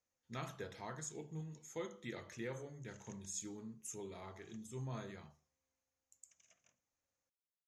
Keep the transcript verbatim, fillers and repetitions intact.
Nach der Tagesordnung folgt die Erklärung der Kommission zur Lage in Somalia.